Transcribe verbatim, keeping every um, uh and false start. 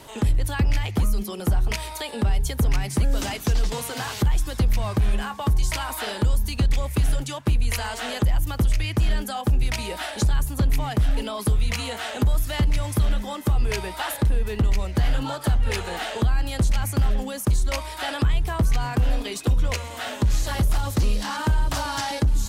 Wir tragen Nikes und so ne Sachen, trinken Weinchen zum Einstieg, bereit für ne große Nacht. Reicht mit dem Vorglühen, ab auf die Straße, lustige Trophys und Juppie-Visagen. Jetzt erstmal zu spät, dann saufen wir Bier. Die Straßen sind voll, genauso wie wir. Im Bus werden Jungs ohne Grund vermöbelt. Was pöbeln, du Hund, deine Mutter pöbelt. Oranienstraße, noch ein Whisky-Schluck, dann im Einkaufswagen in Richtung Club. Scheiß auf die Arbeit,